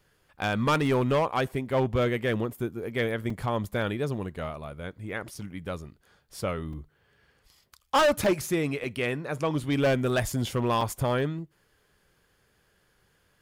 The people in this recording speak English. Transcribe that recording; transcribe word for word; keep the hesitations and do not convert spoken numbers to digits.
Uh, money or not, I think Goldberg, again, once the, again everything calms down, he doesn't want to go out like that. He absolutely doesn't. So I'll take seeing it again, as long as we learn the lessons from last time.